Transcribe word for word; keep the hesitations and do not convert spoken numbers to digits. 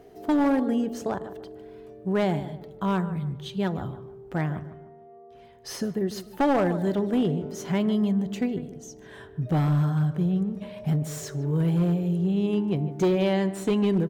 Four leaves left. Red, orange, yellow, brown. So there's four little leaves hanging in the trees, bobbing and swaying and dancing in the